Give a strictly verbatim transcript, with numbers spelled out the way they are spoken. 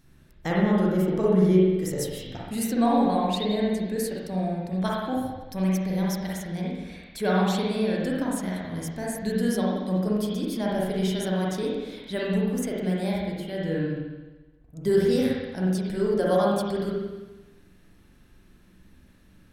À un moment donné, il ne faut pas oublier que ça ne suffit pas. Justement, on va enchaîner un petit peu sur ton, ton parcours, ton expérience personnelle. Tu as enchaîné deux cancers en l'espace de deux ans. Donc, comme tu dis, tu n'as pas fait les choses à moitié. J'aime beaucoup cette manière que tu as de, de rire un petit peu ou d'avoir un petit peu